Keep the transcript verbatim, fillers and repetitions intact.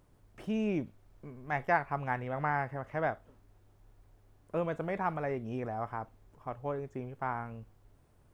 พี่แม็กอยากทำงานนี้มากๆแค่แค่แบบเออมันจะไม่ทำอะไรอย่างนี้อีกแล้วครับขอโทษจริงๆพี่ฟาง